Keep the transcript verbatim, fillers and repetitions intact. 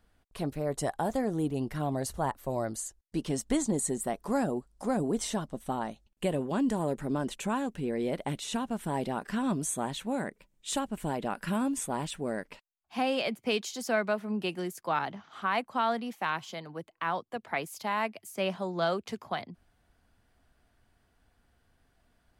compared to other leading commerce platforms. Because businesses that grow, grow with Shopify. Get a one dollar per month trial period at shopify.com slash work. Shopify.com slash work. Hey, it's Paige DeSorbo from Giggly Squad. High quality fashion without the price tag. Say hello to Quinn.